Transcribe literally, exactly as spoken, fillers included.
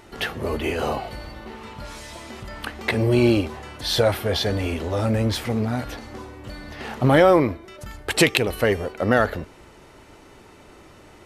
to rodeo. Can we surface any learnings from that? And my own particular favorite, American